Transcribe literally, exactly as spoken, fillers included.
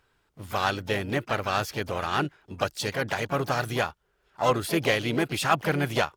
والدین نے پرواز کے دوران بچے کا ڈائپر اتار دیا اور اسے گیلی میں پیشاب کرنے دیا۔